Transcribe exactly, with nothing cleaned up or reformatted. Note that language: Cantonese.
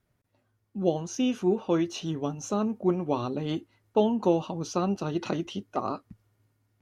黃師傅去慈雲山冠華里幫個後生仔睇跌打